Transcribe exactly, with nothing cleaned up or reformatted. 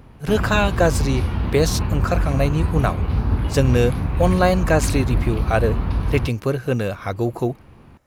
रोखा गाज्रि बेच ओंखारखांनायनि उनाव जोंनो अनलाइन गाज्रि रिभिउ आरो रेटिंफोर होनो हागौखौ